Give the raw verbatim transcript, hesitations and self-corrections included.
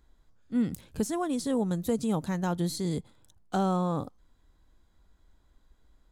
嗯，可是问题是我们最近有看到就是呃